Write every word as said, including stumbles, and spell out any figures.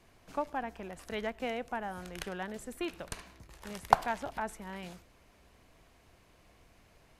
para que la estrella quede para donde yo la necesito, en este caso hacia adentro.